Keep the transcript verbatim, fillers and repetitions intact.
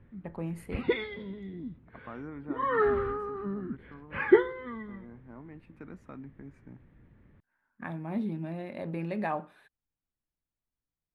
Pra conhecer. Rapaz, eu já me deixou é, realmente interessado em conhecer. Ah, imagino, é, é bem legal.